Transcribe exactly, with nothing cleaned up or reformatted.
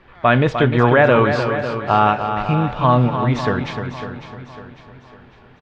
by Mister Guerretto's uh, ping pong research.